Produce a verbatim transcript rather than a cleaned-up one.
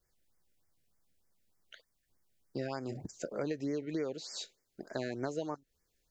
Yani öyle diyebiliyoruz. Ee, ne zaman